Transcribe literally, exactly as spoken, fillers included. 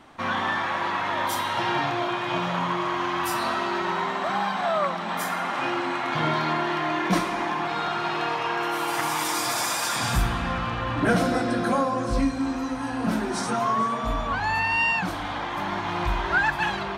Never meant to cause you any sorrow.